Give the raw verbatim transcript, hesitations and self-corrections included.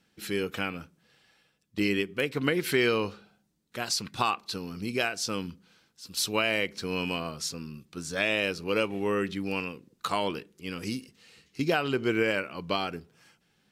Mayfield kind of did it. Baker Mayfield got some pop to him. He got some some swag to him, uh, some pizzazz, whatever word you want to call it. You know, he he got a little bit of that about him.